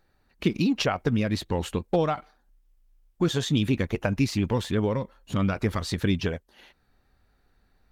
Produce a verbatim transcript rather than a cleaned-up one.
che in chat mi ha risposto. Ora, questo significa che tantissimi posti di lavoro sono andati a farsi friggere.